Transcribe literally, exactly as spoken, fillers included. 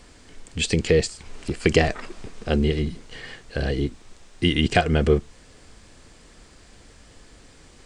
just in case you forget and you, uh, you, you can't remember